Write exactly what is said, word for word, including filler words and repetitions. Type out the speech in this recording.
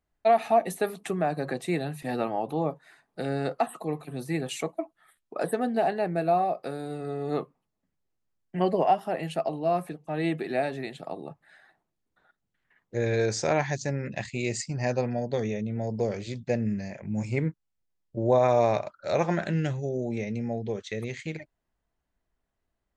صراحة استفدت معك كثيرا في هذا الموضوع. آه، أشكرك جزيل الشكر، وأتمنى أن نعمل آه، موضوع آخر إن شاء الله في القريب العاجل إن شاء الله. أه، صراحة أخي ياسين، هذا الموضوع يعني موضوع جدا مهم. ورغم أنه يعني موضوع تاريخي،